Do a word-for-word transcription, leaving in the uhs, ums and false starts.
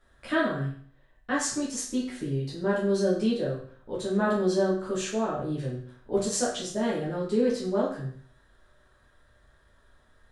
Can I? Ask me to speak for you to Mademoiselle Didot, or to Mademoiselle Cauchois even, or to such as they, and I'll do it and welcome.